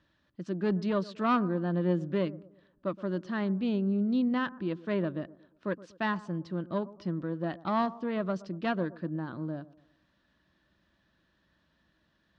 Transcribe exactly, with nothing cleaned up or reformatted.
It's a good deal stronger than it is big, but for the time being you need not be afraid of it, for it's fastened to an oak timber that all three of us together could not lift.